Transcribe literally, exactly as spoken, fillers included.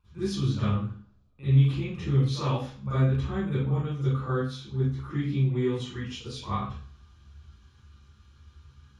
This was done, and he came to himself by the time that one of the carts with the creaking wheels reached the spot.